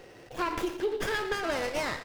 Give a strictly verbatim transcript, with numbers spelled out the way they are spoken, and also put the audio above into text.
ความคิดพลุ่งพล่านมากเลยนะเนี่ย